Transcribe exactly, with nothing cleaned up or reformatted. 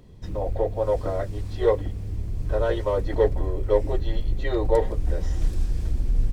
のここのか日曜日、ただいま時刻ろくじじゅうごふんです。